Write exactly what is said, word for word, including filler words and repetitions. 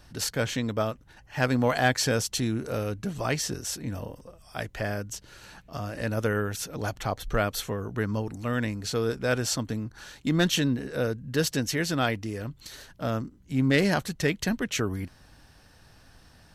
discussing about having more access to uh, devices, you know, iPads uh, and other laptops perhaps for remote learning. So that, that is something. You mentioned uh, distance. Here's an idea. Um, you may have to take temperature readings.